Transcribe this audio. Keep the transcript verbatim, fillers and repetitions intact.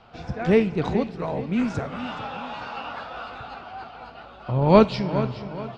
قید خود را میزند. آقا جون